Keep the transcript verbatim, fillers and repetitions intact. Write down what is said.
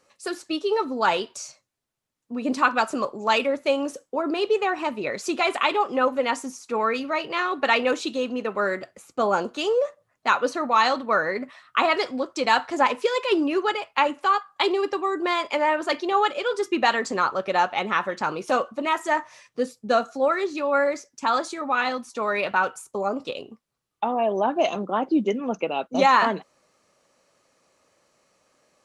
So speaking of light, we can talk about some lighter things, or maybe they're heavier. See, guys, I don't know Vanessa's story right now, but I know she gave me the word spelunking. That was her wild word. I haven't looked it up because I feel like I knew what it, I thought I knew what the word meant. And I was like, you know what? It'll just be better to not look it up and have her tell me. So Vanessa, the, the floor is yours. Tell us your wild story about spelunking. Oh, I love it. I'm glad you didn't look it up. That's yeah. fun.